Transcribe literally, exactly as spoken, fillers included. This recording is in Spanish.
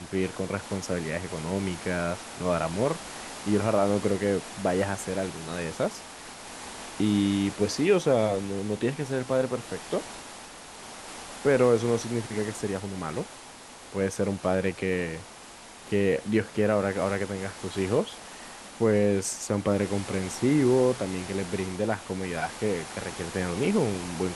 cumplir con responsabilidades económicas, no dar amor. Y yo la verdad no creo que vayas a hacer alguna de esas. Y pues sí, o sea, no, no tienes que ser el padre perfecto, pero eso no significa que serías uno malo. Puedes ser un padre que, que Dios quiera, ahora, ahora que tengas tus hijos, pues sea un padre comprensivo, también que les brinde las comodidades que, que requiere tener un hijo, un buen